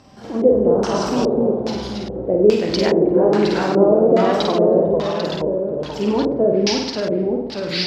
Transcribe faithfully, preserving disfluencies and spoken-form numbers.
Bei der die Mutter, die Mutter, die Mutter, die Mutter.